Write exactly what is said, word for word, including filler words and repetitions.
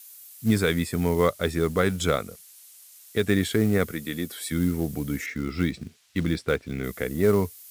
независимого Азербайджана. Это решение определит всю его будущую жизнь и блистательную карьеру